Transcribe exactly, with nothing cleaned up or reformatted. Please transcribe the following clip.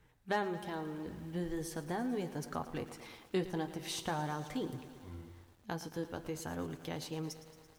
Vem kan bevisa den vetenskapligt utan att det förstör allting? Mm. Alltså typ att det är så här olika kemiska